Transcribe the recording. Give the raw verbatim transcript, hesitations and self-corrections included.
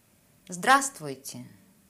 Здравствуйте!